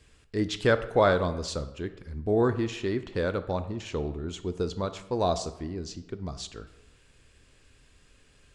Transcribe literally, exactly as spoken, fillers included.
H kept quiet on the subject, and bore his shaved head upon his shoulders with as much philosophy as he could muster.